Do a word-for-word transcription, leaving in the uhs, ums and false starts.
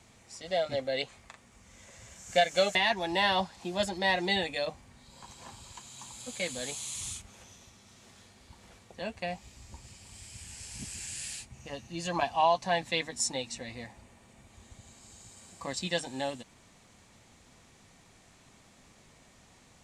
Sit down there, buddy. Got to go. Mad one now. He wasn't mad a minute ago. Okay, buddy. It's okay. Yeah, these are my all-time favorite snakes right here. Of course, he doesn't know that.